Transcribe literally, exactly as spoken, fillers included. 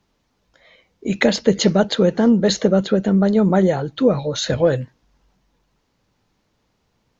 Ikastetxe batzuetan beste batzuetan baino maila altuago zegoen.